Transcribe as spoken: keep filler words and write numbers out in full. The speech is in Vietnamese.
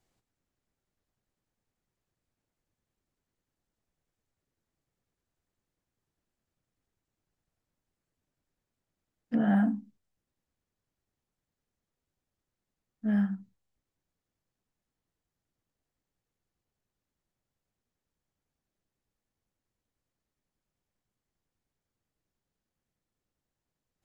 Vâng, vâng,